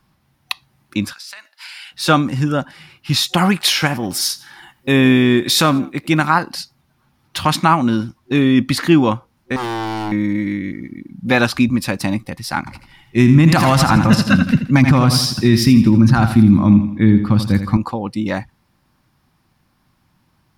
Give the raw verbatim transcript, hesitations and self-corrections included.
interessant, som hedder Historic Travels, øh, som generelt, trods navnet, øh, beskriver, øh, hvad der skete med Titanic, da det sank. Øh, men der er også andre skibe. Man kan også øh, se en dokumentarfilm om øh, Costa Concordia,